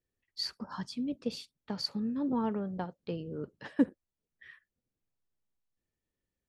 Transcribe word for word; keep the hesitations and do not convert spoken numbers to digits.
すごい、初めて知った、そんなのあるんだっていう。